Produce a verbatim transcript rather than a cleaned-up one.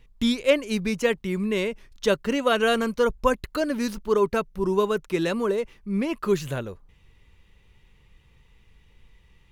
टी.एन.ई.बी.च्या टीमने चक्रीवादळानंतर पटकन वीजपुरवठा पूर्ववत केल्यामुळे मी खुश झालो.